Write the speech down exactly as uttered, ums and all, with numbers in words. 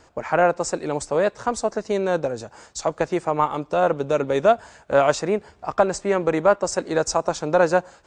والحرارة تصل إلى مستويات خمسة وثلاثين درجة. سحب كثيفة مع أمطار بالدار البيضاء عشرين، أقل نسبيا بالرباط تصل إلى تسعة عشر درجة.